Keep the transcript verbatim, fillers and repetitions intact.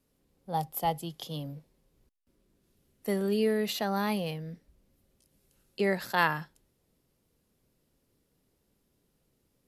Latzadikim. V'lYerushalayim Ircha.